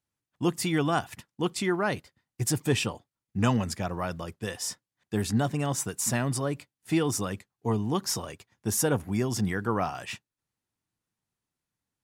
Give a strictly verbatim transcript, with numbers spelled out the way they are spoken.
Look to your left. Look to your right. It's official. No one's got a ride like this. There's nothing else that sounds like, feels like, or looks like the set of wheels in your garage.